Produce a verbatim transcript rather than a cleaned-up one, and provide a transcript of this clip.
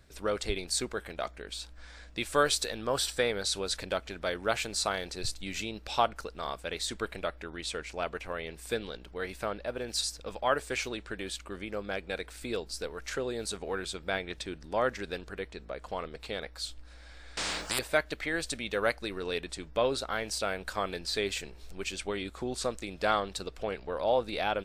with rotating superconductors. The first and most famous was conducted by Russian scientist Eugene Podkletnov at a superconductor research laboratory in Finland, where he found evidence of artificially produced gravitomagnetic fields that were trillions of orders of magnitude larger than predicted by quantum mechanics. The effect appears to be directly related to Bose-Einstein condensation, which is where you cool something down to the point where all of the atoms